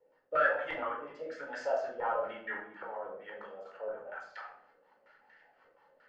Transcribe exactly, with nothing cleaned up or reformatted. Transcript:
But, you know, it takes the necessity out of needing your V TOR or the vehicle as part of that stuff.